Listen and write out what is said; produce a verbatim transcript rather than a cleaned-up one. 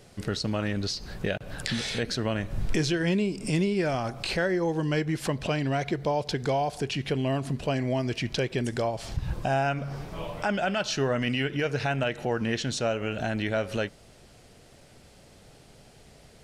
for some money and just, yeah, extra money. Is there any any uh, carryover maybe from playing racquetball to golf that you can learn from playing one that you take into golf? Um, I'm, I'm not sure. I mean, you, you have the hand-eye coordination side of it, and you have like